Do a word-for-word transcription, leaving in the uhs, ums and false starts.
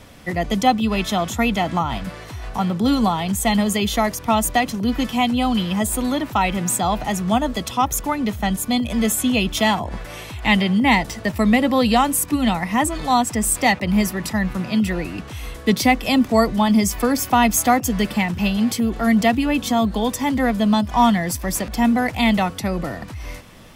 at the W H L trade deadline. On the blue line, San Jose Sharks prospect Luca Cagnoni has solidified himself as one of the top-scoring defensemen in the C H L. And in net, the formidable Jan Spunar hasn't lost a step in his return from injury. The Czech import won his first five starts of the campaign to earn W H L Goaltender of the Month honors for September and October.